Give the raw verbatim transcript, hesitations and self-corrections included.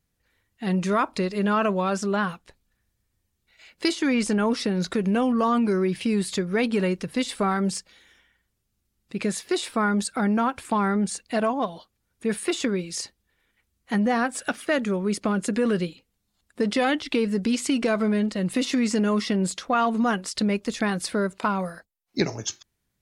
and dropped it in Ottawa's lap. Fisheries and Oceans could no longer refuse to regulate the fish farms because fish farms are not farms at all. They're fisheries, and that's a federal responsibility. The judge gave the B C government and Fisheries and Oceans twelve months to make the transfer of power. You know, it's